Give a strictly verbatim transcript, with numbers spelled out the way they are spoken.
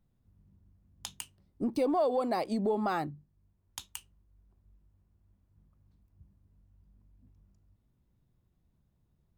Nkem Owo na Igbo man.